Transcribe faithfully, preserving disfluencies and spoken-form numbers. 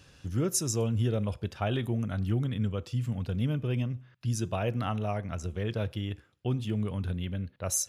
Würze sollen hier dann noch Beteiligungen an jungen, innovativen Unternehmen bringen. Diese beiden Anlagen, also Welt A G und junge Unternehmen, das